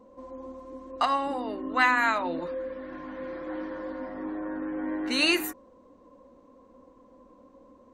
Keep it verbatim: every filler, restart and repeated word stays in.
Oh, wow. These